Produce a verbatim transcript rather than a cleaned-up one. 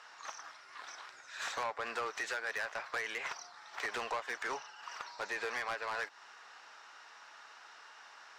सो आपण जाऊ तिच्या घरी आता पहिले, तिथून कॉफी पिऊ, मग तिथून मी माझ्या माझ्या